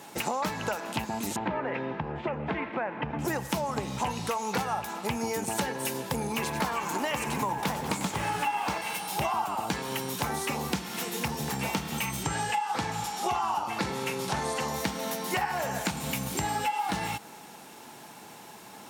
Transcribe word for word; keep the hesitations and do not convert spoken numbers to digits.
Hot dog, sonic, so cheap and real phony. Hong Kong dollar, Indian cents, English pounds and Eskimo pence. Wow, don't stop, get it on the go. Wow, don't stop, yeah.